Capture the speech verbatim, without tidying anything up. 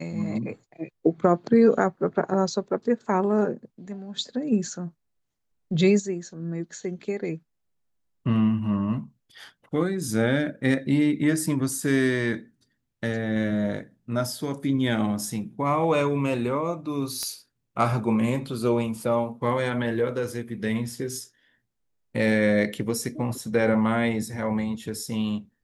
Uhum. É, o próprio, a, própria, a sua própria fala demonstra isso, diz isso, meio que sem querer. Uhum. Pois é, é, e, e assim, você, é, na sua opinião, assim, qual é o melhor dos argumentos, ou então qual é a melhor das evidências, é, que você considera mais realmente assim